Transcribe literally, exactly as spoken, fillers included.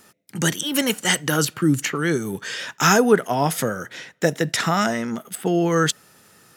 But even if that does prove true, I would offer that the time for